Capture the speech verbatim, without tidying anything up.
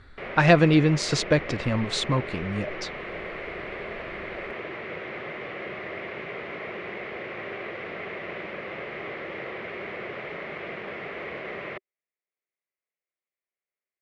I haven't even suspected him of smoking yet.